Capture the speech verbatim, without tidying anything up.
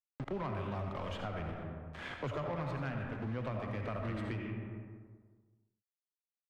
punainen lanka olisi hävinnyt. Koska onhan se näin, että kun jotain tekee tarpeeksi